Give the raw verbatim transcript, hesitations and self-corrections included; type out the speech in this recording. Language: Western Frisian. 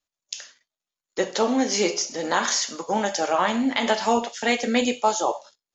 De tongersdei de nachts begûn it te reinen en dat hold op freedtemiddei pas op.